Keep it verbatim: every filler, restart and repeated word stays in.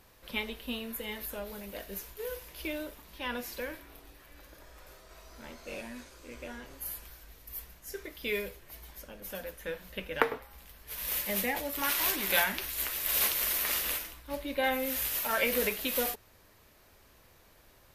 candy canes in, so I went and got this real cute canister right there, you guys. Super cute. So I decided to pick it up. And that was my haul, you guys. Hope you guys are able to keep up